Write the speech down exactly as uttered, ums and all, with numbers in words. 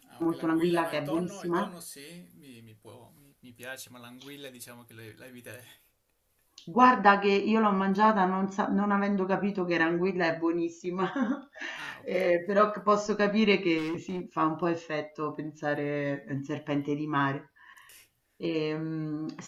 Ah, ok, Molto l'anguilla, un'anguilla che no, è il tonno, il buonissima. tonno sì, mi, mi può, mi, mi piace, ma l'anguilla diciamo che la, la eviterei. Guarda che io l'ho mangiata non, sa- non avendo capito che era anguilla, è buonissima. Ah, ok. Eh, però c- posso capire che sì, fa un po' effetto pensare a un serpente di mare. Ehm,